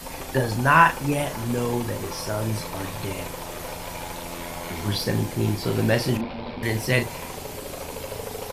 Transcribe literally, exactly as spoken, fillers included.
does not yet know that his sons are dead. Verse seventeen, so the messenger and said,